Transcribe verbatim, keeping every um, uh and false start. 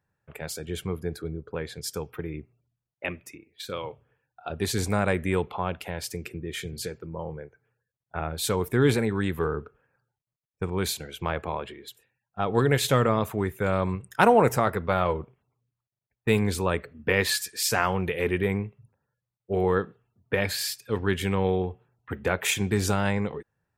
podcast. I just moved into a new place and still pretty empty. So uh, this is not ideal podcasting conditions at the moment. Uh, so if there is any reverb to the listeners, my apologies. Uh, we're going to start off with, um, I don't want to talk about things like best sound editing or best original production design. Or